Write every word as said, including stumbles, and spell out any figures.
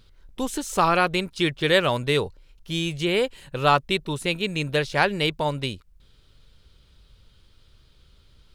तुस सारा दिन चिड़चिड़े रौंह्‌दे ओ की जे रातीं तुसें गी नींदर शैल नेईं पौंदी।